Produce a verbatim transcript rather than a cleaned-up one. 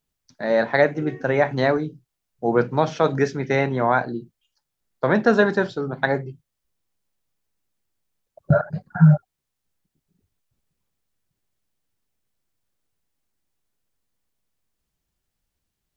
آه، الحاجات دي بتريحني أوي وبتنشط جسمي تاني وعقلي. طب أنت إزاي بتفصل من الحاجات دي؟